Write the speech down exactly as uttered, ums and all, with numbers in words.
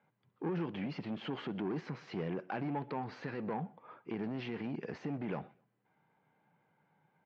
Aujourd'hui, c'est une source d'eau essentielle alimentant Seremban et la Négérie Sembilan.